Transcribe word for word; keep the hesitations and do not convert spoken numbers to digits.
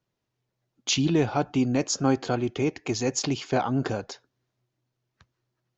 Chile hat die Netzneutralität gesetzlich verankert.